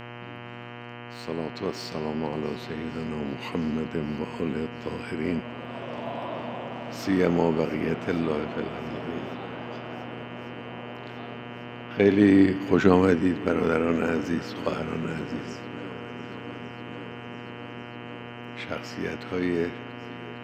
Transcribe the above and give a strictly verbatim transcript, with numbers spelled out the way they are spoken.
الصلاة والسلام على سيدنا محمد وآله الطاهرين سیما بقیت الله فی الارض. خیلی خوش آمدید برادران عزیز، خواهران عزیز. شخصیت های